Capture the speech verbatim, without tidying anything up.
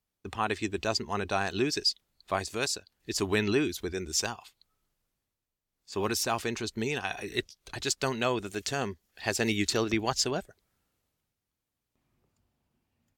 The part of you that doesn't want to diet loses. Vice versa. It's a win-lose within the self. So what does self-interest mean? I, it, I just don't know that the term has any utility whatsoever.